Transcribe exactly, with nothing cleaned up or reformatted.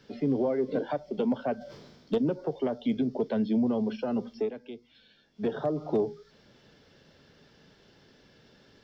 سین غواړي تر هڅو د مخه د نه پخلا کېدونکو تنظیمونو او مشرانو په څیره کې د خلکو